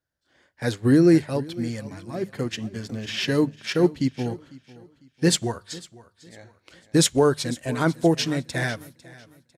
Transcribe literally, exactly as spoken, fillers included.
has really helped me in my life coaching business show show people this works. Yeah. This works, and, and I'm fortunate to have